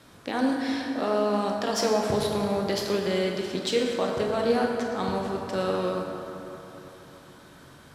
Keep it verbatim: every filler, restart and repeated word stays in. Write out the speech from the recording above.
Pe an. Traseul a fost unul destul de dificil, foarte variat. Am avut